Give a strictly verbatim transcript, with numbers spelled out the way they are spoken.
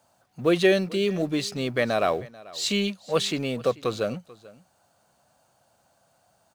Vaijayanti मुभिसनि बेनाराव सि Ashwini दत्तजों